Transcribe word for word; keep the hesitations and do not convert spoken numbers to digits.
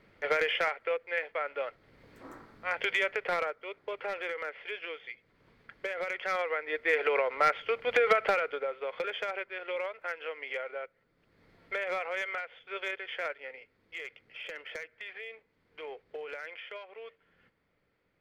محور شهداد نهبندان، محدودیت تردد با تغییر مسیر جزئی. محور کمربندی دهلوران مسدود بوده و تردد از داخل شهر دهلوران انجام می‌گردد. محورهای مسدود غیر شهر یعنی یک شمشک دیزین، دو اولنگ شاهرود،